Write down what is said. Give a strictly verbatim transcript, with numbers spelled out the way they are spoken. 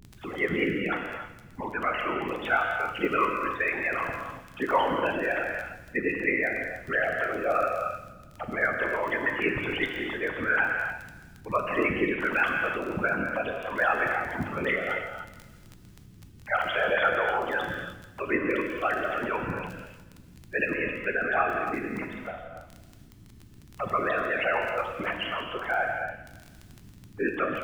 som ger vilja, motivation och kraft att kliva upp ur sängen och tycka om den där. Det är det möten att göra. Att möta dagen med tillförsikt för det som är. Och vara trygg i det förväntade och oväntade som vi aldrig kan kontrollera. Kanske är det här dagen då vi blir uppvagna från jobbet. Eller mister den vi aldrig vill missa. Att man vänjer sig oftast smärtsamt och här. Utan